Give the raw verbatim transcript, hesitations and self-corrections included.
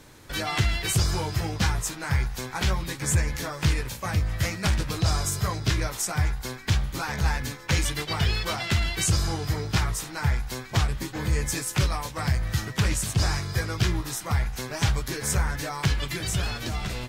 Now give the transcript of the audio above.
Y'all, it's a full moon out tonight. I know niggas ain't come here to fight. Ain't nothing but love, so don't be uptight. Black, Latin, Asian and white, but it's a full moon out tonight. Party people here just feel alright. The place is packed and the mood is right. They have a good time, y'all, a good time, y'all.